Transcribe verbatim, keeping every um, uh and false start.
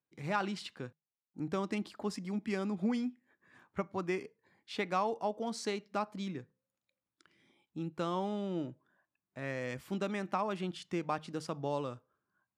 realística. Então eu tenho que conseguir um piano ruim para poder chegar ao, ao conceito da trilha. Então, é fundamental a gente ter batido essa bola